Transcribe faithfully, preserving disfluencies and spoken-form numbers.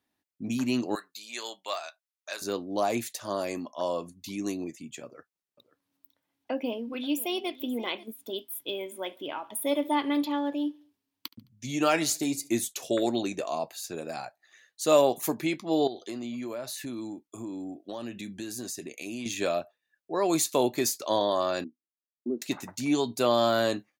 meeting ordeal, but as a lifetime of dealing with each other. Okay, would you say that the United States is like the opposite of that mentality? The United States is totally the opposite of that. So for people in the U S who who want to do business in Asia, we're always focused on let's get the deal done,